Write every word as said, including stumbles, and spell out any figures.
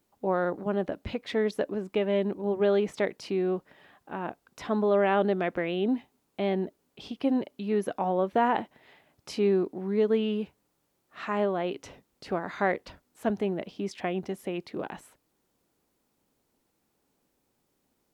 or one of the pictures that was given will really start to uh, tumble around in my brain. And he can use all of that to really highlight to our heart something that he's trying to say to us.